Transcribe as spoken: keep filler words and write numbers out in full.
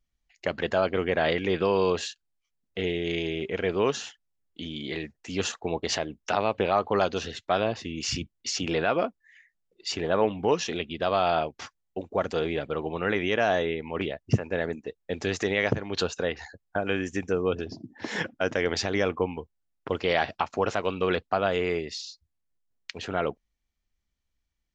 que apretaba creo que era L dos, eh, R dos, y el tío es como que saltaba, pegaba con las dos espadas y si, si le daba, si le daba un boss, le quitaba uf, un cuarto de vida, pero como no le diera, eh, moría instantáneamente. Entonces tenía que hacer muchos tries a los distintos bosses hasta que me salía el combo. Porque a, a fuerza con doble espada es, es una locura.